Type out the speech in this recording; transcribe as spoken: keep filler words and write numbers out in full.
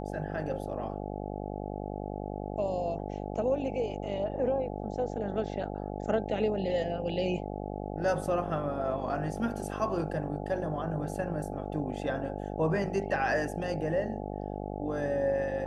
احسن حاجه بصراحه. اه. طب اقول لك ايه، آه، ايه رايك في مسلسل اشغال شقه؟ اتفرجت عليه ولا ولا ايه؟ لا بصراحه ما- انا سمعت اصحابي كانوا بيتكلموا عنه، بس انا ما سمعتوش. يعني هو بين دي بتاع اسماء جلال و